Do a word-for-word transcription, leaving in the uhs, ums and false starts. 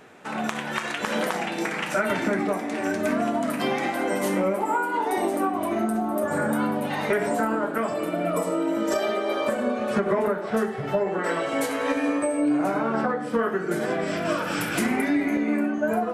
Perfetto. It's not enough to go to church programs, church services.